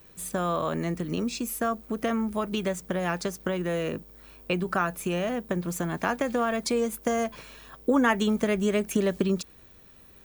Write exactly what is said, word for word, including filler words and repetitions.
să ne întâlnim și să putem vorbi despre acest proiect de educație pentru sănătate, deoarece este una dintre direcțiile principale